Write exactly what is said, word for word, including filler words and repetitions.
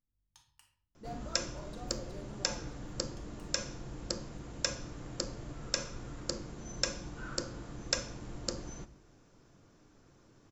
Dem born Ojo for January.